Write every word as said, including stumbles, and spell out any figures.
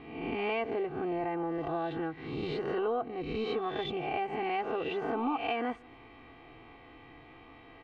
Ne telefonirajmo med vožnjo in še celo ne pišemo kakšnih es em esov, že samo ena